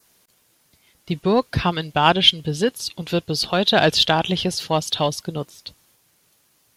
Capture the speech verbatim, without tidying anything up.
Die Burg kam in badischen Besitz und wird bis heute als staatliches Forsthaus genutzt.